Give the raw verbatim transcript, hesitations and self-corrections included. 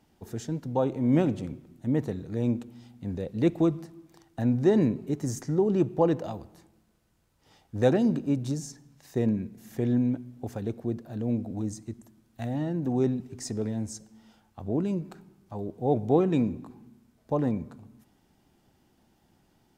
coefficient by immerging a metal ring in the liquid, and then it is slowly pulled out. The ring edges thin film of a liquid along with it and will experience a boiling or boiling, pulling